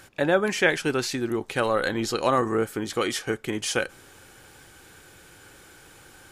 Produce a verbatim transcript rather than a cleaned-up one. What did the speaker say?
And then when she actually does see the real killer, and he's like on a roof, and he's got his hook, and he just like,